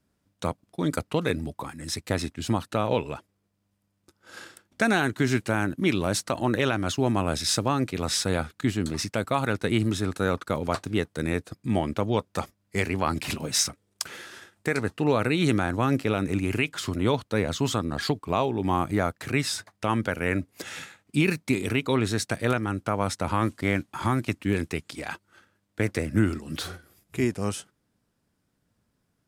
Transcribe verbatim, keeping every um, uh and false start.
Mutta kuinka todenmukainen se käsitys mahtaa olla? Tänään kysytään, millaista on elämä suomalaisessa vankilassa ja kysymme sitä kahdelta ihmisiltä, jotka ovat viettäneet monta vuotta eri vankiloissa. Tervetuloa Riihimäen vankilan eli Riksun johtaja Susanna Schuk-Laulumaa ja Chris Tampereen Irti rikollisesta elämäntavasta hankkeen hanketyöntekijä Pete Nylund. Kiitos.